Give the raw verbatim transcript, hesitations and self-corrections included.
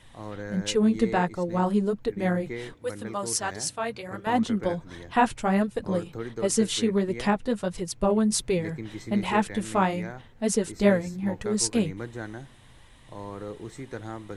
and chewing tobacco while he looked at Mary with the most satisfied air imaginable, half triumphantly, as if she were the captive of his bow and spear, and half defying, as if daring her to escape.